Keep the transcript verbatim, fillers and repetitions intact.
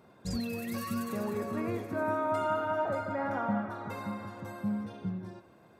Can we please talk now?